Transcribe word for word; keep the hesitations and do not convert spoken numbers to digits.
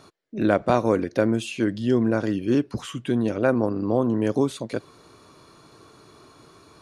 La parole est à Monsieur Guillaume Larrivé, pour soutenir l'amendement numéro cent quatorze.